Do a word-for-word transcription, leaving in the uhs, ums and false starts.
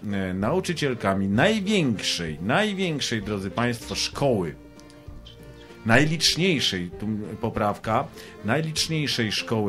e, nauczycielkami największej, największej, drodzy Państwo, szkoły, najliczniejszej, tu poprawka, najliczniejszej szkoły